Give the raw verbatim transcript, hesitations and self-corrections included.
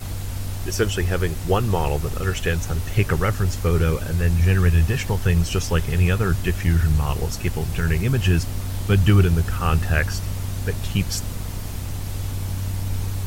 essentially having one model that understands how to take a reference photo and then generate additional things just like any other diffusion model is capable of generating images, but do it in the context that keeps